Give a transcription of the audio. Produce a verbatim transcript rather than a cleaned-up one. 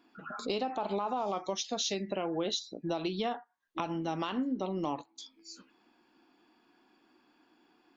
Era parlada a la costa centre-oest de l'illa Andaman del Nord.